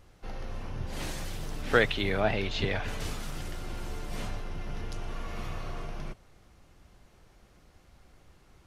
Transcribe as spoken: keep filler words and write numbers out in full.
Frick you, I hate you.